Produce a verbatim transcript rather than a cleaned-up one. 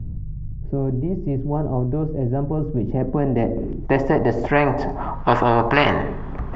So this is one of those examples which happened that tested the strength of our plan.